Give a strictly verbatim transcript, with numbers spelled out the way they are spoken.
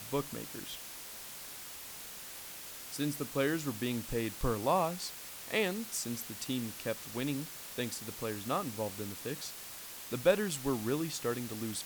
bookmakers. Since the players were being paid per loss, and since the team kept winning thanks to the players not involved in the fix, the bettors were really starting to lose